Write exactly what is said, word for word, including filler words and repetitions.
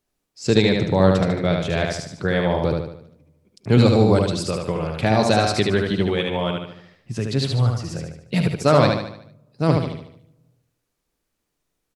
sitting at the bar talking about Jack's grandma, but there's a whole bunch of stuff going on. Cal's asking Ricky to win one. He's like, just once. He's like, yeah, but it's not like, it's not like